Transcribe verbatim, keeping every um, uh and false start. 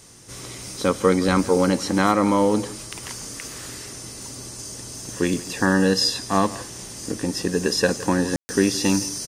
So for example, when it's in auto mode, if we turn this up, you can see that the set point is increasing.